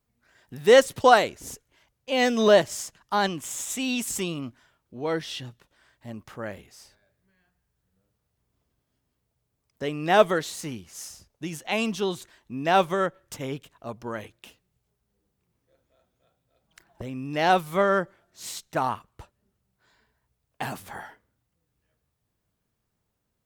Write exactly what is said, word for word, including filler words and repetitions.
This place, endless, unceasing worship and praise. They never cease. These angels never take a break. They never stop. Ever.